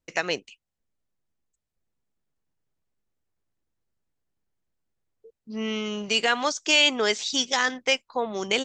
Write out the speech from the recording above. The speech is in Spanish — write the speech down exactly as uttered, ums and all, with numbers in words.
completamente. Mm, digamos que no es gigante como un